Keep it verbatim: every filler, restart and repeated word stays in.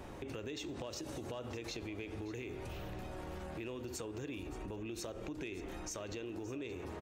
प्रदेश उपाध्यक्ष विवेक बोढे, विनोद चौधरी, बबलू सातपुते, साजन गोहने,